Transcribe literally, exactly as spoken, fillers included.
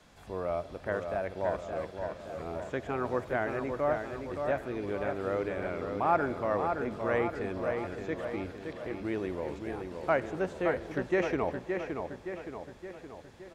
for uh, the parastatic loss. So, uh, six hundred horsepower in any car is definitely going to go down the road, and a modern car with big brakes and, and a six-speed, it really rolls down. All right, so let's hear traditional. traditional. traditional.